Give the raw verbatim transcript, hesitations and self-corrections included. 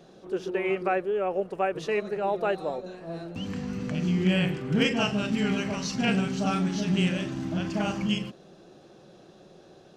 Tussen de een, rond de vijfenzeventig altijd wel. En u eh, weet dat natuurlijk als kenners, dames en heren, het gaat niet